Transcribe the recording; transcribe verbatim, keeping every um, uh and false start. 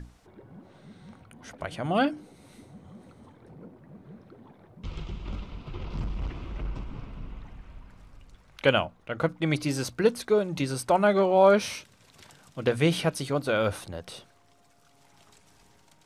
Speicher mal. Genau. Dann kommt nämlich dieses Blitzge, dieses Donnergeräusch. Und der Weg hat sich uns eröffnet.